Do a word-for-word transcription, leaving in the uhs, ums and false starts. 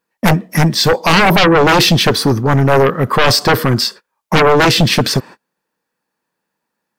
And, and so all of our relationships with one another across difference are relationships of